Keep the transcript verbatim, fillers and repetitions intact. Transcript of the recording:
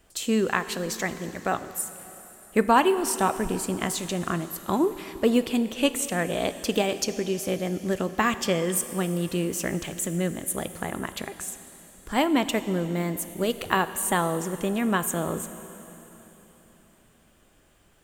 to actually strengthen your bones. Your body will stop producing estrogen on its own, but you can kickstart it to get it to produce it in little batches when you do certain types of movements like plyometrics. Plyometric movements wake up cells within your muscles